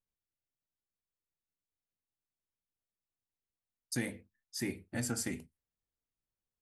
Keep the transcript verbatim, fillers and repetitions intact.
Sí, sí, eso sí.